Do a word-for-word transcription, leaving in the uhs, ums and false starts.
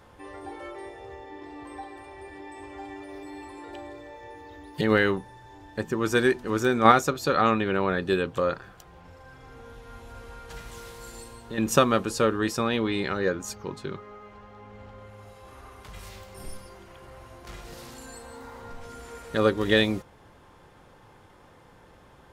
Anyway, if it was it was it in the last episode? I don't even know when I did it, but in some episode recently, we oh yeah, this is cool too. Yeah, like we're getting